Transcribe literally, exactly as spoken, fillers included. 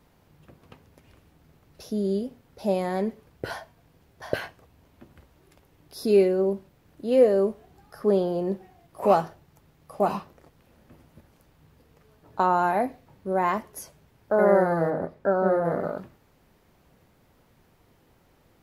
P, pan, p, p. Q, U, queen, qua, qua. R, rat, er, er.